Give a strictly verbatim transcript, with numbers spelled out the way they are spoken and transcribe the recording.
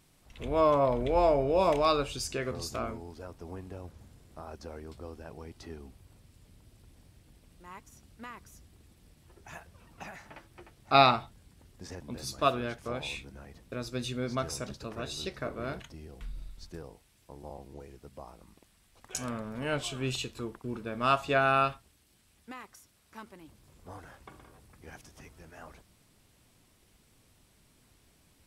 Wow, wow, wow, ale wszystkiego dostałem. Odds are you'll go that way too. Max, Max. A, on tu spadł jakoś. Teraz będziemy Maxa ratować. Ciekawe. A, nie, oczywiście tu, kurde, mafia. Max, company. Mona, you have to take them out.